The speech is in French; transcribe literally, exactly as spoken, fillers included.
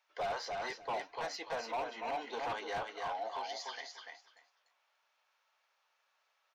Bah, ça dépend principalement du nombre de variables à enregistrer.